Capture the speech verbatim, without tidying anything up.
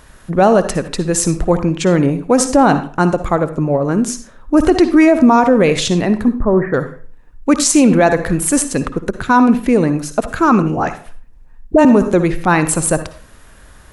relative to this important journey was done on the part of the Morlands with a degree of moderation and composure, which seemed rather consistent with the common feelings of common life than with the refined susceptibility